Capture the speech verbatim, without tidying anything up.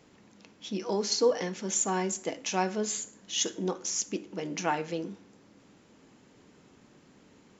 he also emphasised that drivers should not speed when driving